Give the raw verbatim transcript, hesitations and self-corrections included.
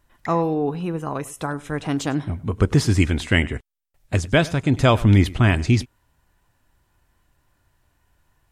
Oh, he was always starved for attention. No, but, but this is even stranger. As best I can tell from these plans, he's...